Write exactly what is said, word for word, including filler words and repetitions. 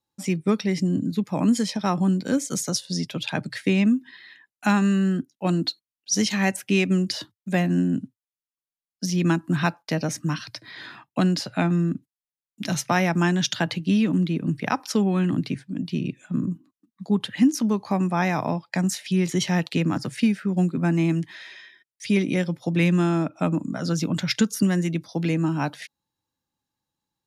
sie wirklich ein super unsicherer Hund ist, ist das für sie total bequem ähm, und sicherheitsgebend, wenn sie jemanden hat, der das macht. Und ähm, das war ja meine Strategie, um die irgendwie abzuholen und die, die ähm, gut hinzubekommen, war ja auch ganz viel Sicherheit geben, also viel Führung übernehmen, viel ihre Probleme, ähm, also sie unterstützen, wenn sie die Probleme hat,